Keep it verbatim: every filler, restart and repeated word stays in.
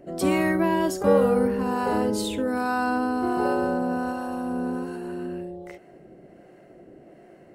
a tear as gore had struck.